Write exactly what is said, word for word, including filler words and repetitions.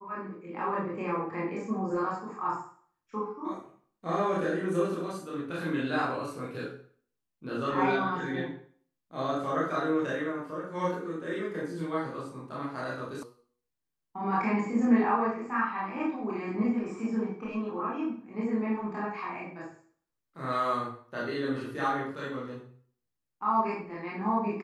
هو ال- الاول بتاعه كان اسمه ذا لاست اوف اس. شفته؟ اه اه تقريبا ذا لاست اوف اس ده متاخد من اللعبه اصلا كده، نزل له ايوه لعبه كده مظبوط. جيم. اه اتفرجت عليه، هو تقريبا انا اتفرجت، هو ت- تقريبا كان سيزون واحد اصلا ثمان حلقات او تسعة. هما كان السيزون الاول تسع حلقات، ونزل السيزون التاني قريب نزل منهم ثلاث حلقات بس. اه طب ايه لما شفتيه عجبك طيب ولا ايه؟ اه جدا، لان هو